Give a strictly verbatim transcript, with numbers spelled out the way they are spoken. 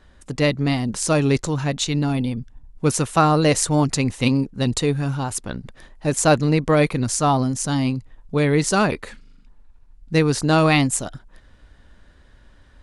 The dead man, so little had she known him, was a far less haunting thing than to her husband, had suddenly broken a silence, saying, "Where is Oak?" There was no answer.